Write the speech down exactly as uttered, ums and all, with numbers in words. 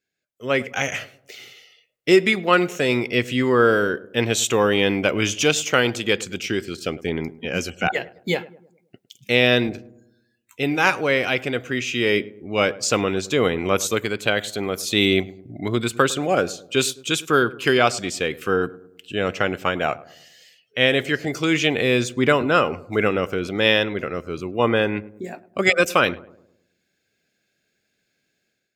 like I, it'd be one thing if you were an historian that was just trying to get to the truth of something as a fact. Yeah. Yeah. And in that way, I can appreciate what someone is doing. Let's look at the text and let's see who this person was, just just for curiosity's sake, for you know trying to find out. And if your conclusion is we don't know, we don't know if it was a man, we don't know if it was a woman. Yeah. Okay, that's fine.